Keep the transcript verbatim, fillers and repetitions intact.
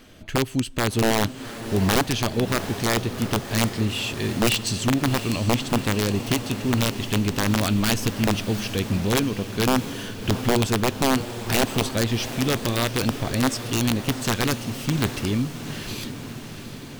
Amateurfußball so eine romantische Aura begleitet, die dort eigentlich äh, nichts zu suchen hat und auch nichts mit der Realität zu tun hat. Ich denke da nur an Meister, die nicht aufsteigen wollen oder können, dubiose Wetten, einflussreiche Spielerberater in Vereinsgremien, da gibt es ja relativ viele Themen.